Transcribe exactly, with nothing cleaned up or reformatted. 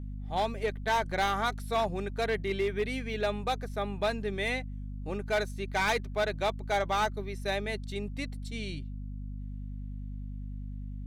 हम एकटा ग्राहकसँ हुनकर डिलीवरी विलम्बक सम्बन्धमे हुनकर सिकाइति पर गप करबाक विषयमे चिन्तित छी।